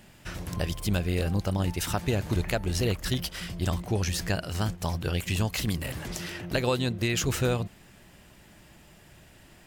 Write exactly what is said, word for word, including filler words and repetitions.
La victime avait notamment été frappée à coups de câbles électriques. Il encourt jusqu'à vingt ans de réclusion criminelle. La grogne des chauffeurs